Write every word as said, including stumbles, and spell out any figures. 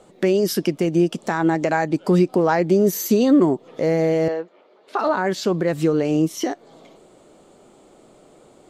penso que teria que estar na grade curricular de ensino, é, falar sobre a violência,